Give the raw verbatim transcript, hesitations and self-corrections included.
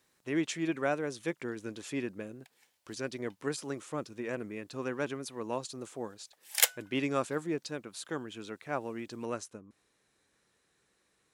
They retreated rather as victors than defeated men, presenting a bristling front to the enemy until their regiments were lost in the forest, and beating off every attempt of skirmishers or cavalry to molest them.